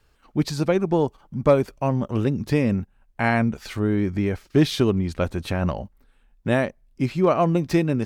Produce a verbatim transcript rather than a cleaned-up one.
which is available both on LinkedIn and through the official newsletter channel. Now, if you are on LinkedIn and